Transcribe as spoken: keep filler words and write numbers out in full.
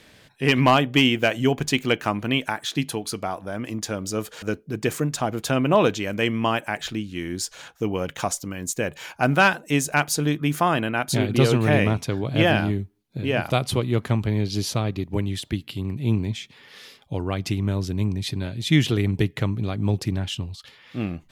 It might be that your particular company actually talks about them in terms of the, the different type of terminology, and they might actually use the word customer instead. And that is absolutely fine and absolutely okay. Yeah, it doesn't okay. really matter whatever yeah. you... Yeah. If that's what your company has decided when you speak in English or write emails in English, and it's usually in big companies like multinationals. Mm.